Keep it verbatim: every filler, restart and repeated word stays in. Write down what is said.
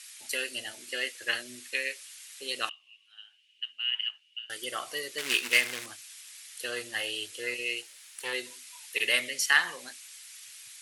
chơi ngày nào cũng chơi. Thật ra cái cái giai đoạn năm ba đại học là giai đoạn tới tới nghiện game luôn mà, chơi ngày chơi chơi từ đêm đến sáng luôn á.